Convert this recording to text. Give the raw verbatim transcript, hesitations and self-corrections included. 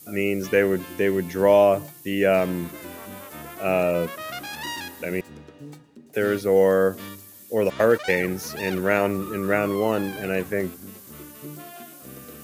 means they would they would draw the um uh I mean there's or or the Hurricanes in round in round one, and I think